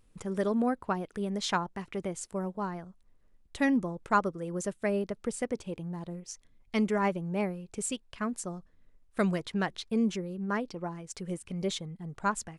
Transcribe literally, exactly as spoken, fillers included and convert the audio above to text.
a little more quietly in the shop after this for a while. Turnbull probably was afraid of precipitating matters, and driving Mary to seek counsel, from which much injury might arise to his condition and prospects.